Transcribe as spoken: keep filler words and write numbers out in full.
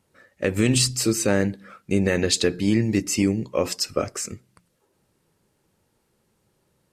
erwünscht zu sein und in einer stabilen Beziehung aufzuwachsen.